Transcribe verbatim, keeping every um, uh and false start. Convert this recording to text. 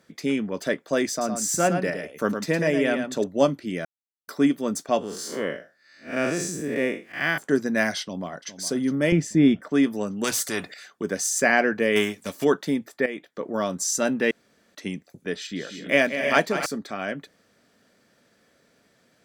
team will take place on, on Sunday, Sunday from ten a.m. to one p.m. Cleveland's public after the National March. So you may see Cleveland listed with a Saturday, the fourteenth date, but we're on Sunday, the fifteenth this year. And I took some time to